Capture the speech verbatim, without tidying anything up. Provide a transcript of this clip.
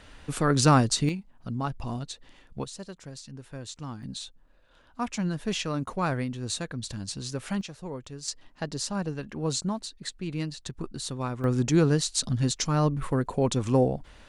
For anxiety, on my part, was set at rest in the first lines. After an official inquiry into the circumstances, the French authorities had decided that it was not expedient to put the survivor of the duelists on his trial before a court of law.